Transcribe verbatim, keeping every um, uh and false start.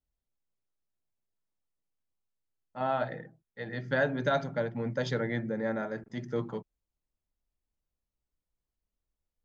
اه، الإفيهات بتاعته كانت منتشرة جدا يعني على التيك توك.